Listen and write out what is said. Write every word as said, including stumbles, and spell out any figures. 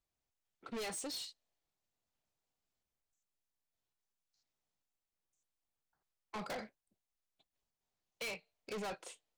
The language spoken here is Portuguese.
Conheces? Ok. É, exato.